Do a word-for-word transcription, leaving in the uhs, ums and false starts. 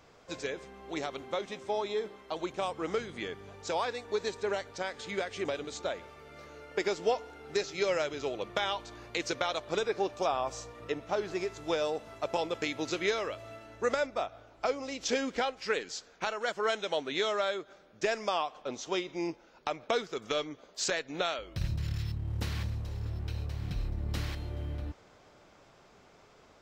We haven't voted for you and we can't remove you. So I think with this direct tax you actually made a mistake. Because what this euro is all about, it's about a political class imposing its will upon the peoples of Europe. Remember, only two countries had a referendum on the euro, Denmark and Sweden, and both of them said no.